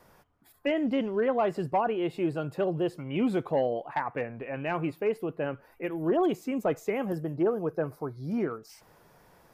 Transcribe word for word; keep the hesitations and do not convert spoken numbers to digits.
Finn didn't realize his body issues until this musical happened, and now he's faced with them. It really seems like Sam has been dealing with them for years.